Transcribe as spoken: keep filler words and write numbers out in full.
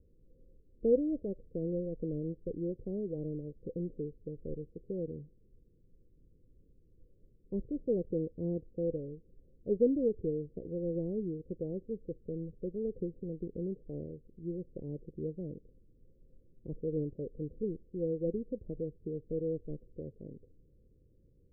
PhotoEffect strongly recommends that you apply a watermark to increase your photo security. After selecting Add Photos, a window appears that will allow you to browse your system for the location of the image files you wish to add to the event. After the import completes, you are ready to publish to your PhotoEffect storefront.